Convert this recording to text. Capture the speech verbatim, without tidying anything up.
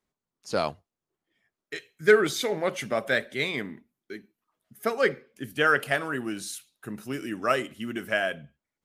So it, there was so much about that game. It felt like if Derrick Henry was completely right, he would have had